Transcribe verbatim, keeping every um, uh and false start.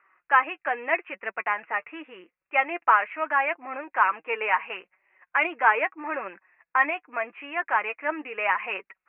काही कन्नड चित्रपटांसाठीही त्याने पार्श्वगायक म्हणून काम केले आहे आणि गायक म्हणून अनेक मंचीय कार्यक्रम दिले आहेत.